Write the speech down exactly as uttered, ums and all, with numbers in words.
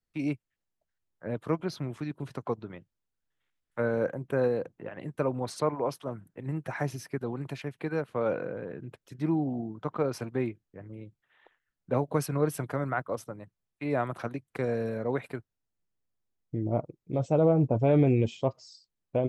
في ايه بروجرس، المفروض يكون في تقدم يعني. فانت يعني انت لو موصل له اصلا ان انت حاسس كده وان انت شايف كده، فانت بتديله طاقه سلبيه يعني. ده هو كويس ان هو لسه مكمل معاك اصلا يعني. ايه يا عم تخليك آه، روح كده. ما- مسألة بقى، انت فاهم ان الشخص فاهم